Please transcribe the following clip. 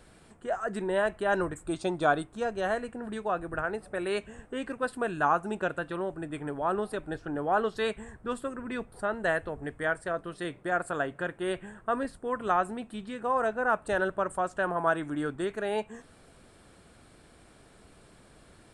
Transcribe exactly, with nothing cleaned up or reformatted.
कि आज नया क्या नोटिफिकेशन जारी किया गया है। लेकिन वीडियो को आगे बढ़ाने से पहले एक रिक्वेस्ट मैं लाजमी करता चलूँ अपने देखने वालों से, अपने सुनने वालों से। दोस्तों अगर वीडियो पसंद है तो अपने प्यार से हाथों से एक प्यार सा लाइक करके हमें सपोर्ट लाजमी कीजिएगा। और अगर आप चैनल पर फर्स्ट टाइम हमारी वीडियो देख रहे हैं